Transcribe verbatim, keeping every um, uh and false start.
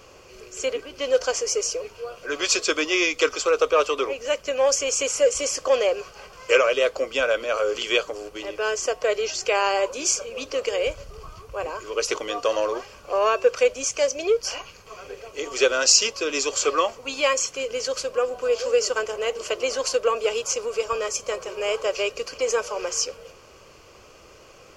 C'est le but de notre association. Le but, c'est de se baigner, quelle que soit la température de l'eau. Exactement, c'est, c'est, c'est ce qu'on aime. Et alors, elle est à combien la mer euh, l'hiver quand vous vous baignez? Eh ben, ça peut aller jusqu'à dix, huit degrés. Voilà. Et vous restez combien de temps dans l'eau? Oh, à peu près dix à quinze minutes. Et vous avez un site, les Ours Blancs? Oui, il y a un site, les Ours Blancs, vous pouvez trouver sur Internet. Vous faites les Ours Blancs Biarritz et vous verrez, on a un site Internet avec toutes les informations.